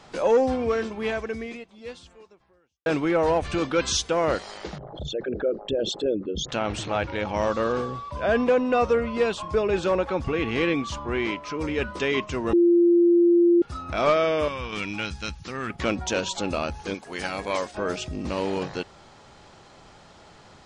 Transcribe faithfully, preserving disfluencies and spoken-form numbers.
Oh, and we have an immediate yes for the first. And we are off to a good start. Second cup test in, this time slightly harder. And another yes, Bill is on a complete hitting spree. Truly a day to remember. Oh, and the third contestant, I think we have our first no of the